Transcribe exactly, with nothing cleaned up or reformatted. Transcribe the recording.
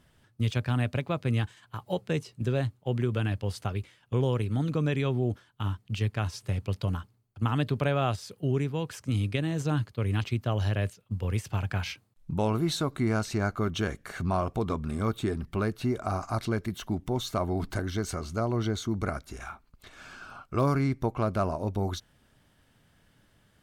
nečakané prekvapenia a opäť dve obľúbené postavy, Lori Montgomeryovú a Jacka Stapletona. Máme tu pre vás úryvok z knihy Genéza, ktorý načítal herec Boris Farkaš. Bol vysoký asi ako Jack, mal podobný odtieň pleti a atletickú postavu, takže sa zdalo, že sú bratia. Lori pokladala oboch